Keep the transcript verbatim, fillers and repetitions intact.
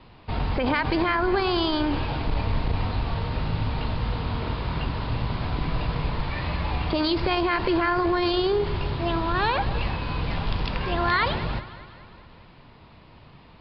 Say Happy Halloween. Can you say Happy Halloween? You want? You want?